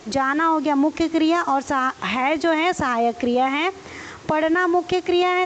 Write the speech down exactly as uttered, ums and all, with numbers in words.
जाना हो गया मुख्य क्रिया और है जो है सहायक क्रिया है। पढ़ना मुख्य क्रिया है,